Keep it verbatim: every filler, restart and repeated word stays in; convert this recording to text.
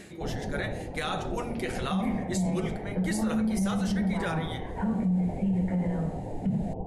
कोशिश करें कि आज उनके खिलाफ इस मुल्क में किस तरह की साजिशें की जा रही हैं।